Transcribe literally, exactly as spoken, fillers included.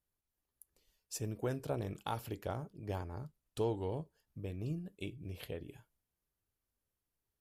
Se encuentran en África: Ghana, Togo, Benín y Nigeria.